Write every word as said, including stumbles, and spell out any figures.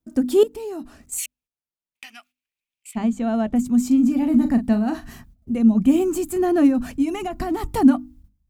っと聞いてよ。最初は私も信じられなかったわ。でも現実なのよ。夢が叶ったの。